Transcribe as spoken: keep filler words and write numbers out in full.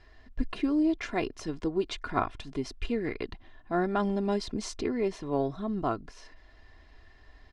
Peculiar traits of the witchcraft of this period are among the most mysterious of all humbugs.